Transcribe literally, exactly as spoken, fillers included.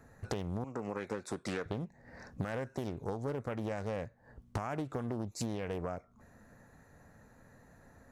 மூன்று முறைகள் சுற்றிய பின் மரத்தில் ஒவ்வொரு படியாக பாடிக்கொண்டு உச்சியை அடைவார்.